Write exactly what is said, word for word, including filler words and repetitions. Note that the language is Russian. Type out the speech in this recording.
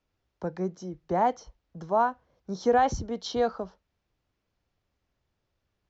погоди пять два нихера себе чехов